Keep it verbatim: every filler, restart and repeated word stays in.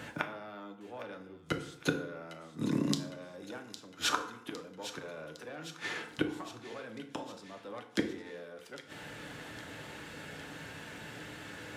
Du har en robust gjeng som skal utgjøre den bakre treeren. Du har, du har en midtbane som etter hvert blir frøkt.